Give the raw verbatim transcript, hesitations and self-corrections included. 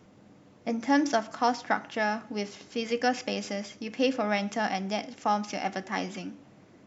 in terms of cost structure with physical spaces you pay for rental and that forms your advertising